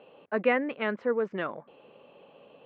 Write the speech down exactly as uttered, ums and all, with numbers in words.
Again the answer was no.